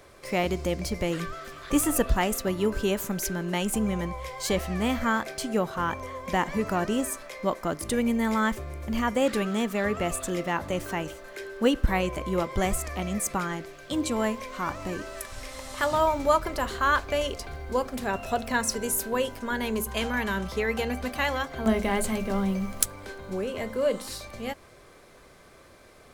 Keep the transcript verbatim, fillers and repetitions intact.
created them to be. This is a place where you'll hear from some amazing women share from their heart to your heart about who God is, what God's doing in their life, and how they're doing their very best to live out their faith. We pray that you are blessed and inspired. Enjoy Heartbeat. Hello and welcome to Heartbeat. Welcome to our podcast for this week. My name is Emma and I'm here again with Michaela. Hello guys, how you going? We are good. Yeah.